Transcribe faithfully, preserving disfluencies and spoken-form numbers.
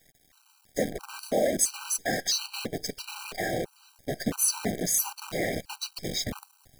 The board's activity out the consumer secondary education